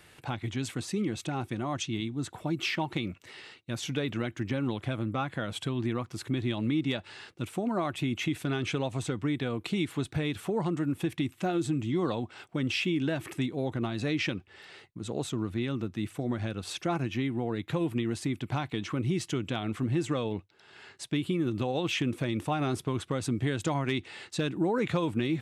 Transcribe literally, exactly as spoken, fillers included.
Packages for senior staff in R T E was quite shocking. Yesterday, Director General Kevin Backhurst told the Oireachtas Committee on Media that former R T E Chief Financial Officer Breda O'Keefe was paid four hundred fifty thousand euro when she left the organisation. It was also revealed that the former head of strategy, Rory Coveney, received a package when he stood down from his role. Speaking in the Dáil, Sinn Féin finance spokesperson Piers Doherty said Rory Coveney,